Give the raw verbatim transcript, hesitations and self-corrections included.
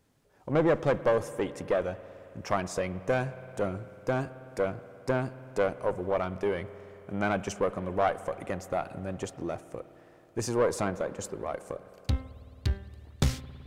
Or maybe I play both feet together and try and sing da, da, da, da, da, da over what I'm doing. And then I just work on the right foot against that, and then just the left foot. This is what it sounds like, just the right foot.